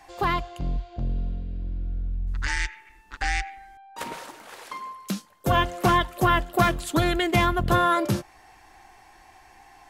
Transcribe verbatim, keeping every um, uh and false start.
Quack. Quack, quack, quack, quack, swimming down the pond.